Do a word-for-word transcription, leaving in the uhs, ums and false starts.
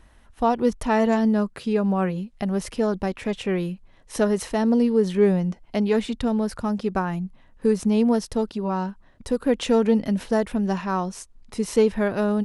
fought with Taira no Kiyomori and was killed by treachery, so his family was ruined, and Yoshitomo's concubine, whose name was Tokiwa, took her children and fled from the house to save her own